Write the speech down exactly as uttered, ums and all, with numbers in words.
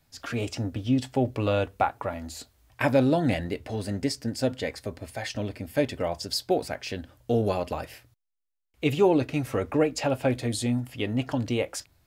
It's creating beautiful blurred backgrounds. At the long end, it pulls in distant subjects for professional looking photographs of sports action or wildlife. If you're looking for a great telephoto zoom for your Nikon D X,